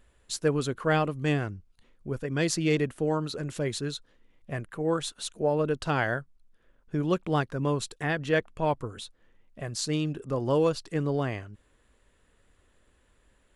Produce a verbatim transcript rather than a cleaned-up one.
There was a crowd of men, with emaciated forms and faces, and coarse, squalid attire, who looked like the most abject paupers, and seemed the lowest in the land.